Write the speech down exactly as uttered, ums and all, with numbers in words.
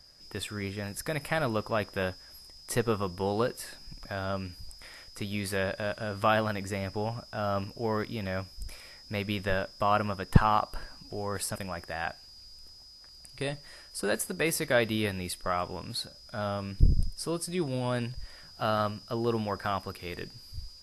this region. It's going to kind of look like the tip of a bullet, um, to use a, a, a violent example, um, or, you know, maybe the bottom of a top or something like that. Okay, so that's the basic idea in these problems. Um, so let's do one um, a little more complicated.